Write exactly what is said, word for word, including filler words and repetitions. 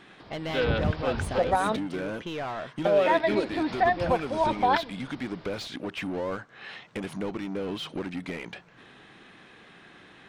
And then the, build websites, do, do that. P R. You know, uh, the, the, the, the point of the thing is, you could be the best at what you are, and if nobody knows, what have you gained?